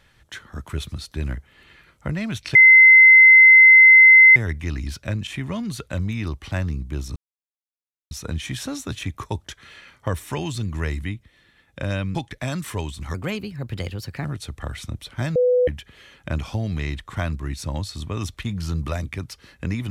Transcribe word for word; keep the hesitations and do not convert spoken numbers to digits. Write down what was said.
her Christmas dinner. Her name is Claire Gillies, and she runs a meal planning business. And she says that she cooked her frozen gravy, um, cooked and frozen her, her gravy, her potatoes, her carrots, her parsnips, hand and homemade cranberry sauce, as well as pigs in blankets, and even